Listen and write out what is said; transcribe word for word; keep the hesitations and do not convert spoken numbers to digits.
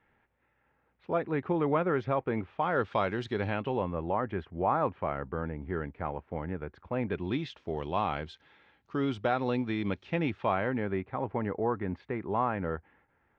Slightly cooler weather is helping firefighters get a handle on the largest wildfire burning here in California that's claimed at least four lives. Crews battling the McKinney fire near the California-Oregon state line are